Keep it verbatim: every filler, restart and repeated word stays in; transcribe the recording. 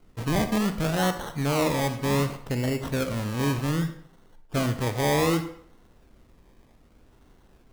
Nothing perhaps more opposed to nature or reason than to hold